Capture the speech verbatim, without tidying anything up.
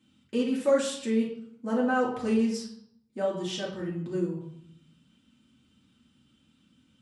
eighty-first Street, let him out, please, yelled the shepherd in blue.